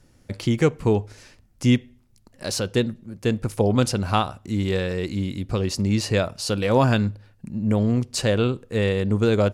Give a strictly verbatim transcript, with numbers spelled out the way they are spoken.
Man kigger på de, altså den, den performance, han har i, i, i Paris-Nice her, så laver han nogle tal, øh, nu ved jeg godt,